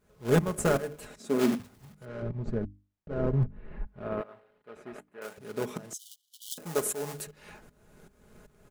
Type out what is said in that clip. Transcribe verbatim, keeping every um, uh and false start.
Römerzeit soll, äh, muss ja werden. Äh, das ist ja, ja doch ein Fund.